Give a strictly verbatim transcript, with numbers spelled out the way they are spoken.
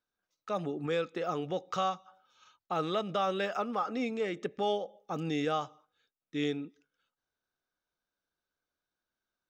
kamu mel te ang bokha an landan le an ma ni nge te po an nia tin